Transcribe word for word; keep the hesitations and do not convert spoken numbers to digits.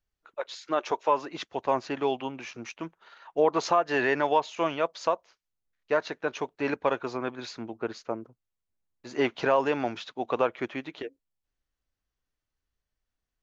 açısından çok fazla iş potansiyeli olduğunu düşünmüştüm. Orada sadece renovasyon yap, sat. Gerçekten çok deli para kazanabilirsin Bulgaristan'da. Biz ev kiralayamamıştık. O kadar kötüydü ki.